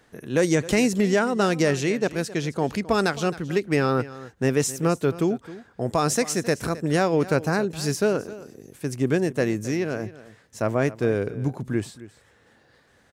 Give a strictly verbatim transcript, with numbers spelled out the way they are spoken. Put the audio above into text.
Là, il y a quinze milliards d'engagés, d'après ce que j'ai compris, pas en argent public, mais en investissement totaux. On pensait que c'était trente milliards au total, puis c'est ça, Fitzgibbon est allé dire, ça va être beaucoup plus.